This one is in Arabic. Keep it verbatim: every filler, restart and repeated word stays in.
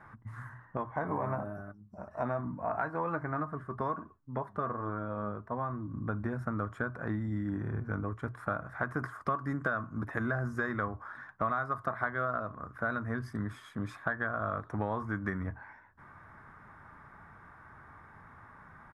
طب حلو. انا آه، انا عايز اقول لك ان انا في الفطار بفطر، آه، طبعا بديها سندوتشات، اي سندوتشات. ففي حته الفطار دي انت بتحلها ازاي؟ لو لو انا عايز افطر حاجه فعلا هيلسي، مش مش حاجه تبوظ لي الدنيا.